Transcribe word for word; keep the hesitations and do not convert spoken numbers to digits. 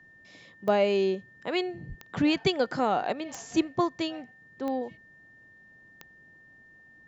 by I mean creating a car I mean simple thing to